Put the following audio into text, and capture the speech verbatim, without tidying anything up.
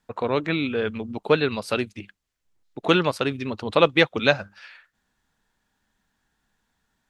كراجل آه، بكل المصاريف دي، بكل المصاريف دي ما انت مطالب بيها كلها.